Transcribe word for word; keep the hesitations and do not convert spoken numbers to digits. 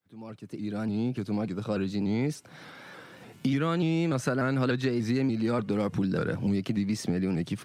تو مارکت ایرانی که تو مارکت خارجی نیست. ایرانی مثلا حالا جایزه میلیارد دلار پول داره، اون یکی دویست میلیون، یکی